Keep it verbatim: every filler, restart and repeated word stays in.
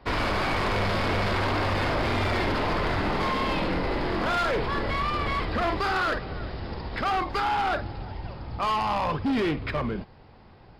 Come back! Come back! Oh, he ain't coming.